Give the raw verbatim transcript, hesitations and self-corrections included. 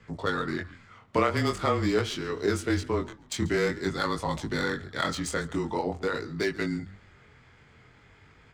from clarity. But I think that's kind of the issue. Is Facebook too big? Is Amazon too big? As you said, Google. They're, they've been